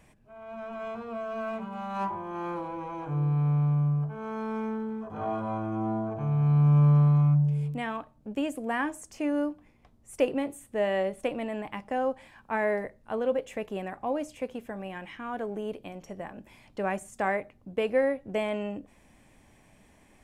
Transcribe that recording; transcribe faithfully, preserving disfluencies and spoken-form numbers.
Now, these last two statements, the statement and the echo, are a little bit tricky, and they're always tricky for me on how to lead into them. Do I start bigger than